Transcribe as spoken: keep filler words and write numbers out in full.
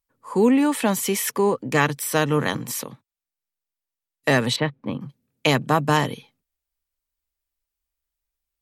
Julio Francisco Garza Lorenzo. Översättning Ebba Berg.